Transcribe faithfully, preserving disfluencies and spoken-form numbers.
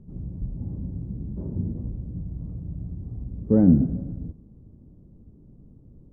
Friends,